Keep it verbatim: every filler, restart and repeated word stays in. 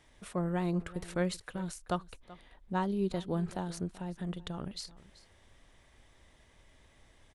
for ranked with first-class stock valued at one thousand five hundred dollars.